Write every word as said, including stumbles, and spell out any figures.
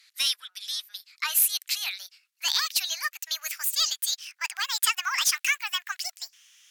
They will believe me. I see it clearly. They actually look at me with hostility, but when I tell them all, I shall conquer them completely.